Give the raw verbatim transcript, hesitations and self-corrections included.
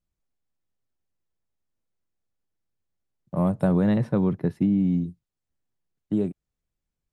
No, está buena esa porque así...